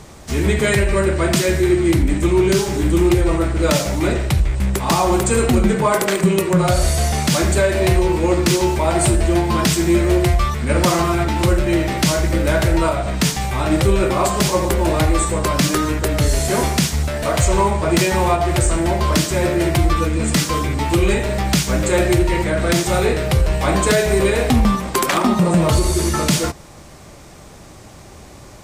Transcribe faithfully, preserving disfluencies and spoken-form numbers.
ఎన్నికైనటువంటి పంచాయతీలకి నిధులు లేవు నిధులు లేవు అన్నట్టుగా ఉన్నాయి. ఆ వచ్చిన కొద్దిపాటి నిధులను కూడా పంచాయతీలు, రోడ్లు, పారిశుద్ధ్యం, మంచినీరు నిర్వహణ ఇటువంటి వాటికి లేకుండా ఆ నిధులను రాష్ట్ర ప్రభుత్వం లాగేసుకోవడం అనేటువంటి విషయం. తక్షణం పదిహేనవ ఆర్థిక సంఘం పంచాయతీలకు విడుదల చేసినటువంటి నిధుల్ని పంచాయతీలకే కేటాయించాలి. పంచాయతీలే గ్రామ ప్రజల అభివృద్ధికి ఖర్చు